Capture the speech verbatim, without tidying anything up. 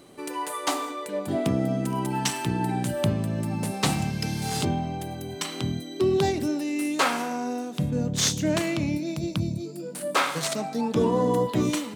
Lately I felt strange. There's something going